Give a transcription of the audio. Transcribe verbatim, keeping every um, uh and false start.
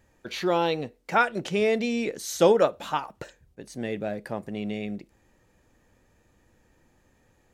We're trying cotton candy soda pop. It's made by a company named